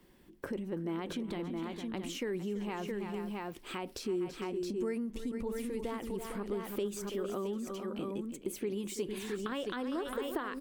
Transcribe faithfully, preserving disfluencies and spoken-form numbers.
could have imagined. I imagine. I'm sure you have. Sure you have had to had to bring people through that. You've probably faced your own. And it, it's really interesting. I, I love the fact